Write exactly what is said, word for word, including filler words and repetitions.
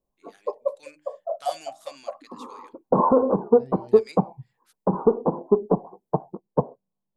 يعني بيكون طعمه مخمر كده شويه. ايوه ايوه. جميل.